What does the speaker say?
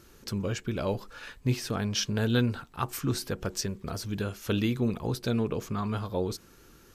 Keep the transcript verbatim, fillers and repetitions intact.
Zum Beispiel auch nicht so einen schnellen Abfluss der Patienten, also wieder Verlegungen aus der Notaufnahme heraus.